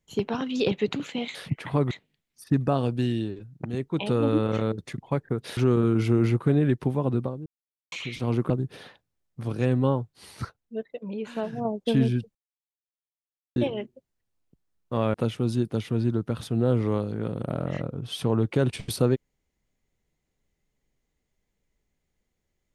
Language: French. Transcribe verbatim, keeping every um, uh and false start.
C'est Barbie, elle peut tout faire. Tu crois que c'est Barbie? Mais écoute, Eh oui. euh, tu crois que je, je, je connais les pouvoirs de Barbie? Genre, je connais vraiment. Mais ça va, ça Tu, va. je- Ouais, ouais, t'as choisi, t'as choisi le personnage euh, euh, sur lequel tu savais